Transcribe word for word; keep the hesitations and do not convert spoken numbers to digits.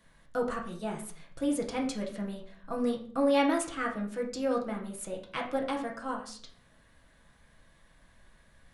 Oh, Papa, yes. Please attend to it for me. Only, only I must have him for dear old Mammy's sake, at whatever cost.